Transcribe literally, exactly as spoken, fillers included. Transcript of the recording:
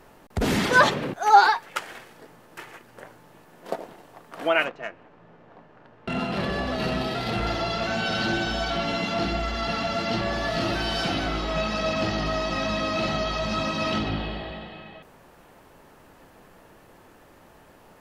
One out of ten.